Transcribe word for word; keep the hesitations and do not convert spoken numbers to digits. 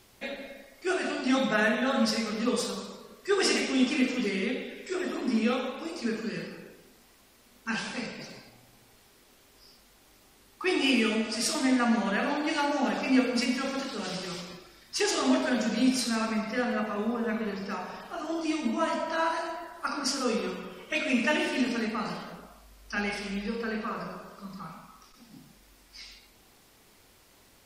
Più avete un Dio bello, misericordioso, più voi siete punitivi e crudeli, più avete un Dio punitivo e crudele. Perfetto. Quindi io, se sono nell'amore, avrò un Dio d'amore, quindi io mi sentirò protetto da Dio. Se io sono morto nel giudizio, nella lamentela, nella paura, nella crudeltà, avrò un Dio uguale tale a come sarò io. E quindi tale figlio, tale padre. Tale figlio, tale padre. Contrario.